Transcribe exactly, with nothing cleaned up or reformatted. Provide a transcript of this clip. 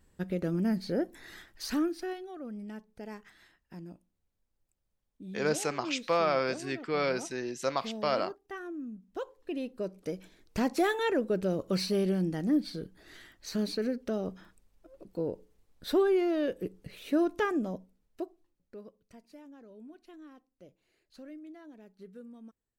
だけどもなんです、さんさい頃になったら、あの、えば、ça marche pas, c'est quoi, c'est, ça marche pas là. ぽっくりこって立ち上がることを教えるんだね。そうすると、こう、そういうひょうたんのぽっと立ち上がるおもちゃがあって、それ見ながら自分も